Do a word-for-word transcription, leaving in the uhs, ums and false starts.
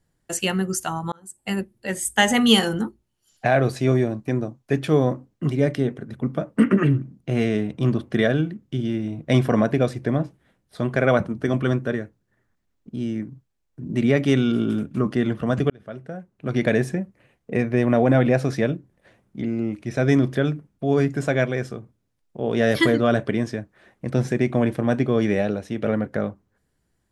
hacía me gustaba más. Eh, está ese miedo, ¿no? Claro, sí, obvio, entiendo. De hecho, diría que, per- disculpa, eh, industrial y, e informática o sistemas son carreras bastante complementarias. Y diría que el- lo que el informático le falta, lo que carece, es de una buena habilidad social. Y el- quizás de industrial pudiste sacarle eso, o ya después de toda la experiencia. Entonces sería como el informático ideal, así, para el mercado.